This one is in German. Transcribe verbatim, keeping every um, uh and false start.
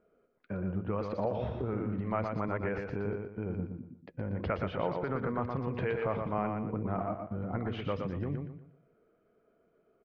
Du, du hast auch, äh, wie die meisten meiner Gäste, äh, eine klassische Ausbildung gemacht zum Hotelfachmann und eine äh, angeschlossene Jung